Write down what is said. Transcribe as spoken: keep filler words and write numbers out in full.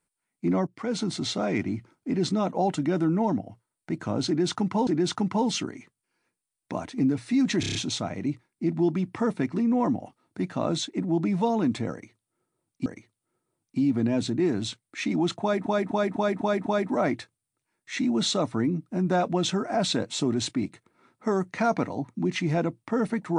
In our present society, it is not altogether normal, because it is, compul- it is compulsory. But in the future society, it will be perfectly normal, because it will be voluntary. Even as it is, she was quite, quite, quite, quite, quite, quite right. She was suffering, and that was her asset, so to speak, her capital, which she had a perfect right